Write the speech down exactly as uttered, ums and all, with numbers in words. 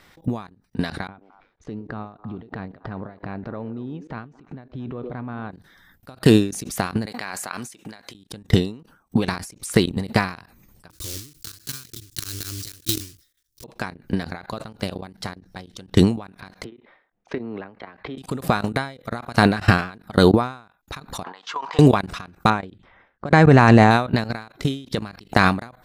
วันนะครับซึ่งก็อยู่ด้วยกันกับทางรายการตรงนี้สามสิบนาทีโดยประมาณก็คือ สิบสามนาฬิกาสามสิบนาทีจนถึงเวลา สิบสี่นาฬิกากับผมตาต้าอินตานามอย่างอิ่มพบกันนะครับก็ตั้งแต่วันจันทร์ไปจนถึงวันอาทิตย์ซึ่งหลังจากที่คุณผู้ฟังได้รับประทานอาหารหรือว่าพักผ่อนในช่วงเที่ยงวันผ่านไปก็ได้เวลาแล้วนะครับที่จะมาติดตามรับ